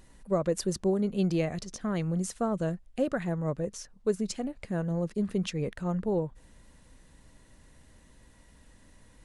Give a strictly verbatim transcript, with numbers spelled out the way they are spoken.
Roberts was born in India at a time when his father, Abraham Roberts, was Lieutenant Colonel of Infantry at Kanpur.